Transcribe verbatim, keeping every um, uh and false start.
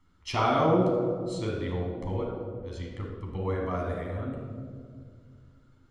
"Child," said the old poet, as he took the boy by the hand,